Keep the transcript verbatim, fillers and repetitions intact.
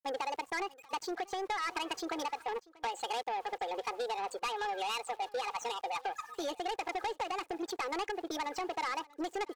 vendita delle persone da cinquecento a trentacinquemila persone. Poi il segreto è proprio quello di far vivere la città in un modo diverso per chi ha la passione della corsa. Sì, il segreto è proprio questo ed è la semplicità, non è competitiva, non c'è un petorale, nessuna